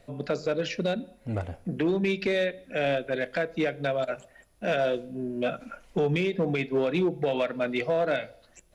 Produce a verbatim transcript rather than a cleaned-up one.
متضرر شدن. بله. دومی که در حقیقت یک نوع امید امیدواری و باورمندی ها را